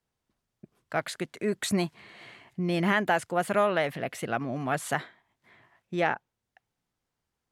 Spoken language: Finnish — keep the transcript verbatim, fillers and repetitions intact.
kaksikymmentäyksi, niin, niin hän taas kuvasi rolleiflexillä muun muassa. Ja